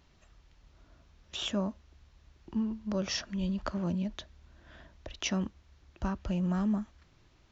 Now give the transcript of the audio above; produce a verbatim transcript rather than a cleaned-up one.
все, больше у меня никого нет, причем папа и мама